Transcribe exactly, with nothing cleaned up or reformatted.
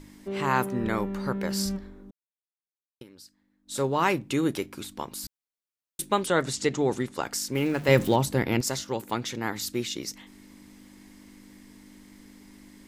have no purpose. So why do we get goosebumps? Goosebumps are a vestigial reflex, meaning that they have lost their ancestral function in our species.